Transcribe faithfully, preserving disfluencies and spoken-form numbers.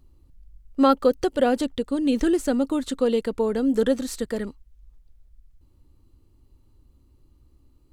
మా కొత్త ప్రాజెక్టుకు నిధులు సమకూర్చుకోలేకపోవడం దురదృష్టకరం.